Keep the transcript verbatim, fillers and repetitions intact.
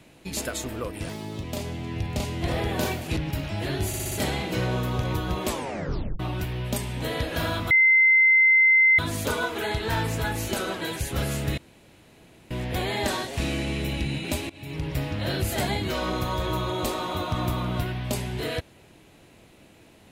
Vista su gloria. El Señor derrama sobre las naciones su espíritu. He aquí, el Señor